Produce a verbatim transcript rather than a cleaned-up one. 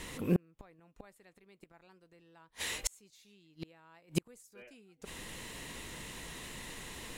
poi non può essere altrimenti parlando della Sicilia e di questo Beh. titolo.